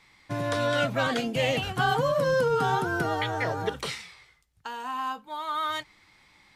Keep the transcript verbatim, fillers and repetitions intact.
Running game. Oh, oh, oh. I want